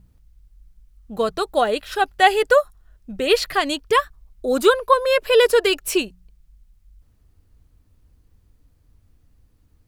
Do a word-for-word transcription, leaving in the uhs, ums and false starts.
গত কয়েক সপ্তাহে তো বেশ খানিকটা ওজন কমিয়ে ফেলেছো দেখছি!